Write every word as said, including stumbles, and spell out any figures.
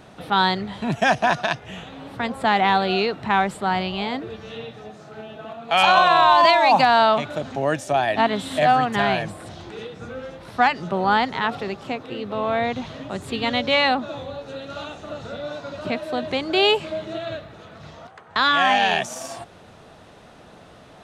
Fun. Frontside alley-oop, power sliding in. Oh, oh, there we go. Kickflip board slide. That is so nice. Front blunt after the kicky board. What's he gonna do? Kickflip Indy. Nice. Yes.